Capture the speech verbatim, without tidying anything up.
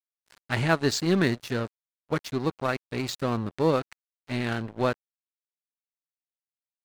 I have this image of what you look like based on the book and what